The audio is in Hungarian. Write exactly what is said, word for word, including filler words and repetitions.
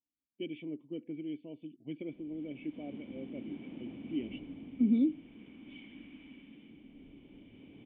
Kérdésemnek a következő része az, hogy hogy szerezted meg az első pár vetőt, vagy klienset? Uh-huh.